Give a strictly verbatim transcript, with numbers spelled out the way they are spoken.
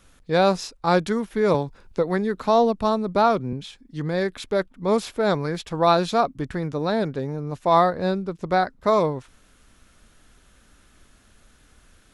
Yes, I do feel that when you call upon the Bowdens, you may expect most families to rise up between the landing and the far end of the back cove.